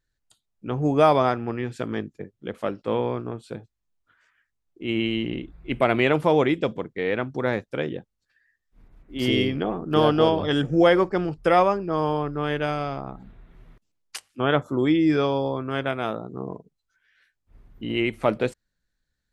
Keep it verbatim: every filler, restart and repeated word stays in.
no jugaban armoniosamente, le faltó, no sé. Y, y para mí era un favorito porque eran puras estrellas. Y Sí, no, estoy de no, no, acuerdo. el juego que mostraban no, no era, no era fluido, no era nada, no. Y faltó